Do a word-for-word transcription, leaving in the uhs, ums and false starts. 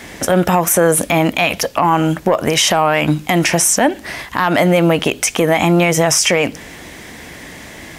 impulses and act on what they're showing interest in, um, and then we get together and use our strength.